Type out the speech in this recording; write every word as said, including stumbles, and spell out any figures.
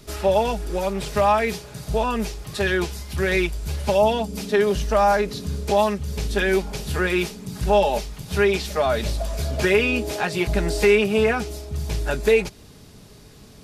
four, one stride, one, two, three, four, two strides, one, two, three, four, three strides. B, as you can see here, a big